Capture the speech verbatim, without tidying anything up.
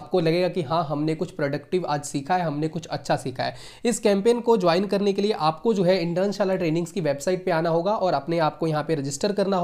आपको लगेगा कि हाँ हमने कुछ प्रोडक्टिव आज सीखा है, हमने कुछ अच्छा सीखा है। इस कैंपेन को ज्वाइन करने के लिए आपको जो है इंटर्नशाला ट्रेनिंग्स की वेबसाइट पे आना होगा और अपने आप को यहाँ पे रजिस्टर करना होगा।